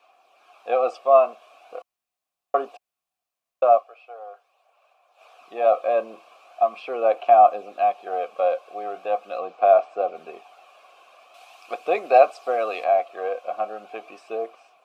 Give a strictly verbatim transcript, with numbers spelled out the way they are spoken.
It was fun. Pretty tough for sure. Yeah, and I'm sure that count isn't accurate, but we were definitely past seventy. I think that's fairly accurate, one hundred fifty-six.